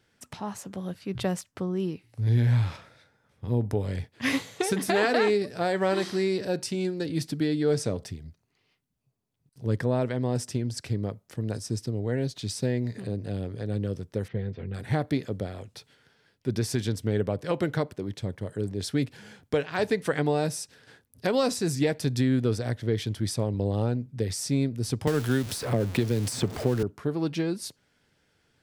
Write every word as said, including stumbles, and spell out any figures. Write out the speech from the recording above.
It's possible if you just believe. Yeah. Oh, boy. Cincinnati, ironically, a team that used to be a U S L team. Like a lot of M L S teams came up from that system awareness, just saying. And um, and I know that their fans are not happy about the decisions made about the Open Cup that we talked about earlier this week. But I think for M L S, M L S is yet to do those activations we saw in Milan. They seem, the supporter groups are given supporter privileges.